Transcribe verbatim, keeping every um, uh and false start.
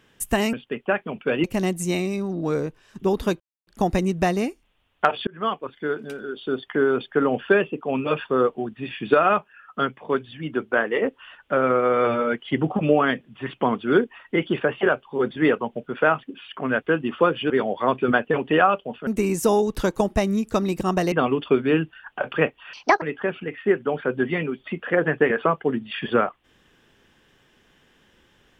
C'est un, un spectacle, on peut aller... Canadien ou euh, d'autres compagnies de ballet? Absolument, parce que euh, ce, ce que ce que l'on fait, c'est qu'on offre euh, aux diffuseurs un produit de ballet euh, qui est beaucoup moins dispendieux et qui est facile à produire. Donc, on peut faire ce qu'on appelle des fois, je dirais, on rentre le matin au théâtre, on fait des autres compagnies comme les grands ballets dans l'autre ville après. On est très flexible, donc ça devient un outil très intéressant pour les diffuseurs.